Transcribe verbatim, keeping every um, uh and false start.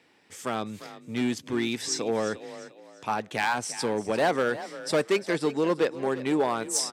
from news briefs or podcasts or whatever. So I think there's a little bit more nuance